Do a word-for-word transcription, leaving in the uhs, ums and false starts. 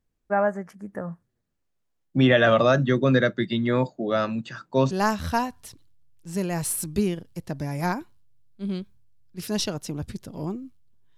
jugabas de chiquito? Mira, la verdad, yo cuando era pequeño jugaba muchas cosas. לאחת זה להסביר את הבעיה, מהמם. לפני שרצים לפתרון.